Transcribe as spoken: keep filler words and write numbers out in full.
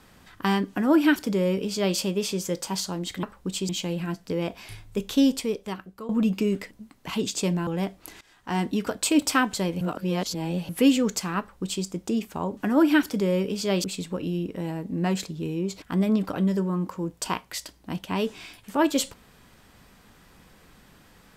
Um, and all you have to do is, as I say, this is the test I'm just going to, which is going to show you how to do it. The key to it, that gobbledygook H T M L, it. Um, you've got two tabs over here. A visual tab, which is the default, and all you have to do is, which is what you uh, mostly use, and then you've got another one called text. Okay, if I just